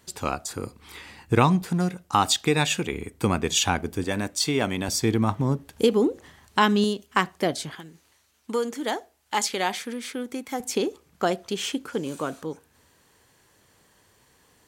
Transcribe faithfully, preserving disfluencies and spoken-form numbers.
আছো রংধনুর আজকের আসরে তোমাদের স্বাগত জানাচ্ছি আমি নাসির মাহমুদ এবং আমি আক্তার জাহান। বন্ধুরা, আজকের আসরের শুরুতেই থাকছে কয়েকটি শিক্ষণীয় গল্প।